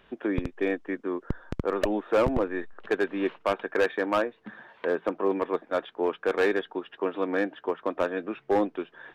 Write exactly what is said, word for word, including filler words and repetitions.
e têm tido resolução, mas cada dia que passa crescem mais. Uh, são problemas relacionados com as carreiras, com os descongelamentos, com as contagens dos pontos